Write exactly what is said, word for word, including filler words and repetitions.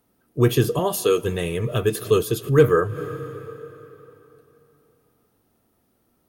which is also the name of its closest river.